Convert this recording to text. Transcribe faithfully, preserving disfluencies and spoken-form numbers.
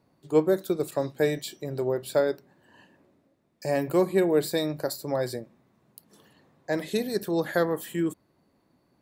go back to the front page in the website and go here where it's saying customizing, and here it will have a few